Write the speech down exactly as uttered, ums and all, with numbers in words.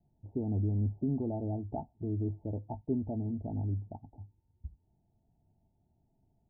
L'azione di ogni singola realtà deve essere attentamente analizzata.